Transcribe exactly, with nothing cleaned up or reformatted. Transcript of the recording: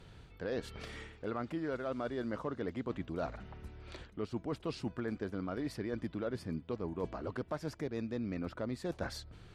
tres. El banquillo del Real Madrid es mejor que el equipo titular. Los supuestos suplentes del Madrid serían titulares en toda Europa. Lo que pasa es que venden menos camisetas.